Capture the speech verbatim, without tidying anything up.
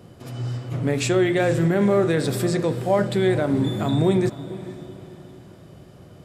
Make sure you guys remember there's a physical part to it. I'm, I'm moving this